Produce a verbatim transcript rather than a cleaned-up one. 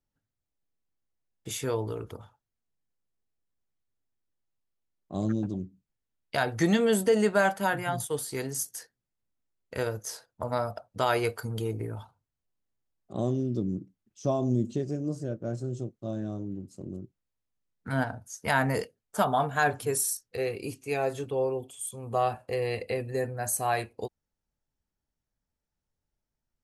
bir şey olurdu. Anladım. Ya günümüzde libertaryen sosyalist, evet, ona daha yakın geliyor. Anladım. Şu an mülkiyete nasıl yaklaştığını çok daha iyi anladım sanırım. Evet, yani tamam, herkes e, ihtiyacı doğrultusunda e, evlerine sahip